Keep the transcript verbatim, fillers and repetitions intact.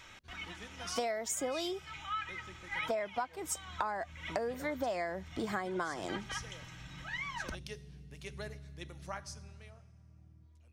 They're silly. Their buckets are over there behind mine. So they get, they get ready. They've been practicing in the mirror.